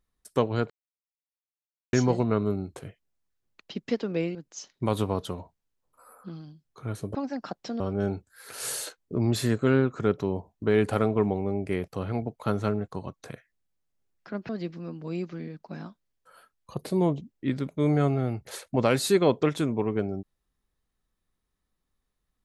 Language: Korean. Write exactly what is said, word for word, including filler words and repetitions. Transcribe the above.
다고 해도 매일 그치. 먹으면은 돼. 뷔페도 매일 먹지. 맞아, 맞아. 음. 그래서 평생 같은 나는 음식을 그래도 매일 다른 걸 먹는 게 더 행복한 삶일 것 같아. 그런 옷 입으면 뭐 입을 거야? 같은 옷 입으면은 뭐 날씨가 어떨지는 모르겠는데